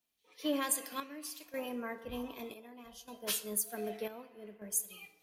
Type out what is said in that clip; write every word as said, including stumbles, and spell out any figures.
He has a commerce degree in marketing and international business from McGill University.